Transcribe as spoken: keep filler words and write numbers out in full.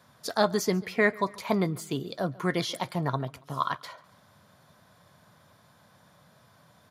of this empirical tendency of British economic thought.